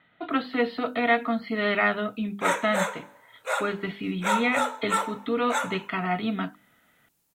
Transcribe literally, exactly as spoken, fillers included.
Este proceso era considerado importante, pues decidiría el futuro de cada Arímaco.